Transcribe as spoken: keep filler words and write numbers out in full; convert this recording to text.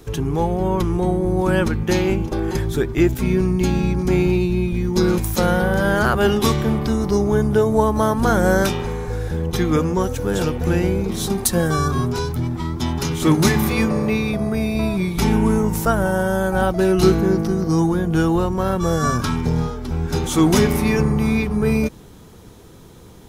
And more and more every day. So if you need me, you will find I've been looking through the window of my mind to a much better place and time. So if you need me, you will find I've been looking through the window of my mind. So if you need me,